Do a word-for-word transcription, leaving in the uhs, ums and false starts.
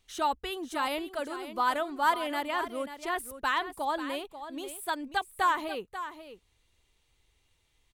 Shopping जायंटकडून वारंवार येणाऱ्या रोजच्या स्पॅम कॉलने मी संतप्त आहे.